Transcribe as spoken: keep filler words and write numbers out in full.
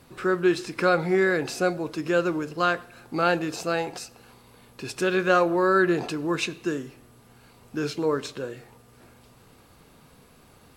Privileged to come here and assemble together with like-minded saints to study thy word and to worship thee this Lord's Day.